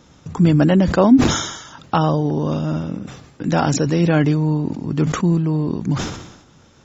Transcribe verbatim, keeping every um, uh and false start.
کومې مننه کوم او د ازادۍ راډیو د ټولو